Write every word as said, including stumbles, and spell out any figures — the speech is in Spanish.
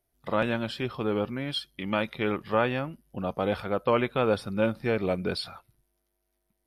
Ryan es hijo de Bernice y Michael Ryan, una pareja católica de ascendencia irlandesa.